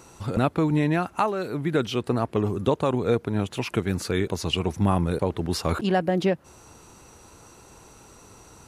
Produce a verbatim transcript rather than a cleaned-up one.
napełnienia, ale widać, że ten apel dotarł, ponieważ troszkę więcej pasażerów mamy w autobusach. Ile będzie